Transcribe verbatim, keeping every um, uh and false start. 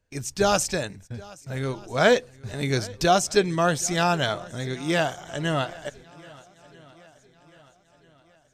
it's Dustin. It's Dustin. I go, what? And he goes, Dustin Marciano. And I go, yeah, I know. I,